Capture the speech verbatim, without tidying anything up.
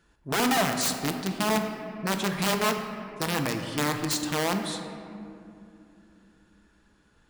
Will man speak to him, Major Hayward, that I may hear his tones?